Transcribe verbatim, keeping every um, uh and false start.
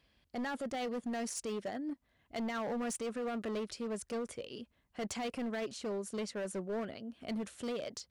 Another day with no Stephen, and now almost everyone believed he was guilty, had taken Rachel's letter as a warning and had fled,